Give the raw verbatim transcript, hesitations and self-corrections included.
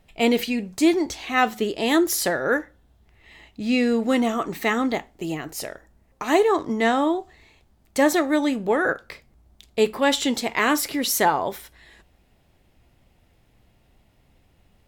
And if you didn't have the answer, you went out and found the answer. I don't know, doesn't really work. A question to ask yourself,